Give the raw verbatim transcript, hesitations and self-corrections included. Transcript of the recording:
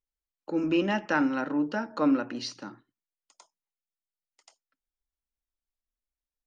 Combina tant la ruta com la pista.